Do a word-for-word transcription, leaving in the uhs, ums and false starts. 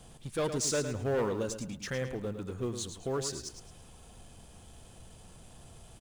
He felt a sudden horror lest he be trampled under the hooves of horses.